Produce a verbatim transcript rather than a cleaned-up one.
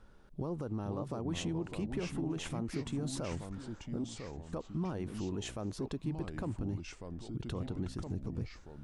Well then, my love, I wish you would keep your foolish fancy to yourself, and got my foolish fancy to keep it company, retorted Missus Nickleby.